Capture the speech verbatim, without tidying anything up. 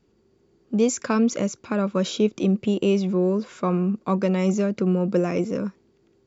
this comes as part of A shift in P A's role from organiser to mobiliser